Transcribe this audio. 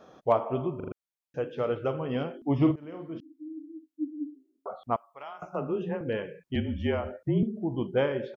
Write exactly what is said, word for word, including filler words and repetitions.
quatro do dez, sete horas da manhã, o Jubileu dos na Praça dos Remédios. E no dia cinco do dez,